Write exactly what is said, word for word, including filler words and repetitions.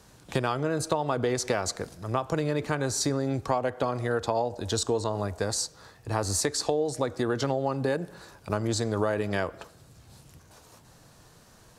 Okay, now I'm going to install my base gasket. I'm not putting any kind of sealing product on here at all. It just goes on like this. It has the six holes like the original one did, and I'm using the writing out.